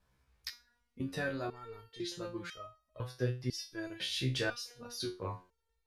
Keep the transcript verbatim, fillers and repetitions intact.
Inter la mano ĝis la buŝo ofte dispersiĝas la supo.